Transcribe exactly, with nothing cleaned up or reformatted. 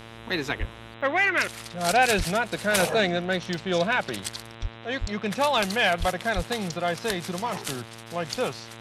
Wait a second. Hey, wait a minute! Now, that is not the kind of thing that makes you feel happy. You, you can tell I'm mad by the kind of things that I say to the monster, like this.